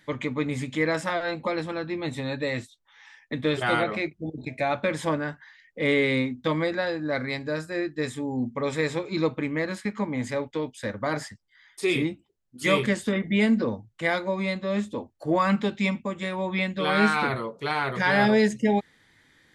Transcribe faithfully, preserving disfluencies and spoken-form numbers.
porque pues ni siquiera saben cuáles son las dimensiones de esto. Entonces toca Claro. que, como que cada persona eh, tome la- las riendas de, de su proceso y lo primero es que comience a autoobservarse, Sí, ¿sí? ¿Yo qué sí, estoy viendo? ¿Qué hago viendo esto? ¿Cuánto tiempo llevo viendo esto? claro, claro, Cada claro. vez que